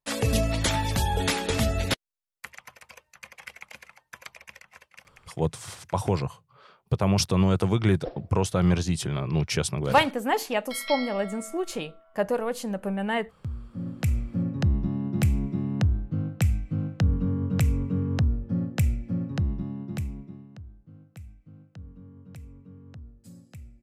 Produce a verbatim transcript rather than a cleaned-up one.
Вот в похожих. Потому что, ну, это выглядит просто омерзительно, ну, честно говоря. Вань, ты знаешь, я тут вспомнил один случай, который очень напоминает...